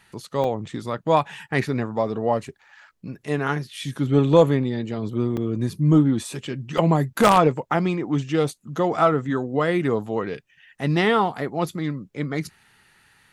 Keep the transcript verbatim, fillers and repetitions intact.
the skull, and she's like, well, I actually never bothered to watch it. And I, she goes, but I love Indiana Jones. And this movie was such a, oh my God. If, I mean, it was just go out of your way to avoid it. And now it wants me, it makes